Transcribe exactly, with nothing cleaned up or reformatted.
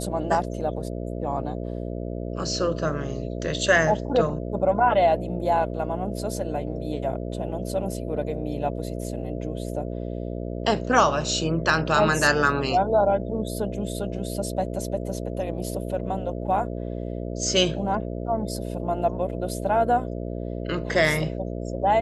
posso mandarti la postazione. Assolutamente, Oppure certo. posso provare ad inviarla, ma non so se la invia, cioè non sono sicura che invii la posizione giusta. E provaci intanto a Eh sì, mandarla a sì, me. allora giusto, giusto, giusto, aspetta, aspetta, aspetta che mi sto fermando qua. Sì, Un attimo, mi sto fermando a bordo strada, ok. eh, sto per sedere.